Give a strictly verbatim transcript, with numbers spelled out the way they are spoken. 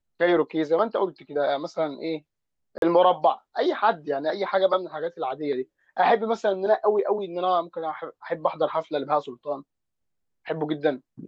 كايروكي زي ما انت قلت كده مثلا ايه، المربع، اي حد يعني، اي حاجه بقى من الحاجات العاديه دي. احب مثلا ان انا قوي قوي ان انا ممكن احب, أحب احضر حفله لبهاء سلطان، احبه جدا.